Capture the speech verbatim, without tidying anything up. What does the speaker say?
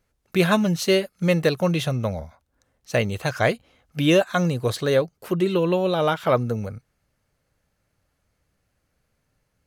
बिहा मोनसे mental condition दङ, जायनि थाखाय बियो आंनि गस्लायाव खुदै लल'-लाला खालामदोंमोन।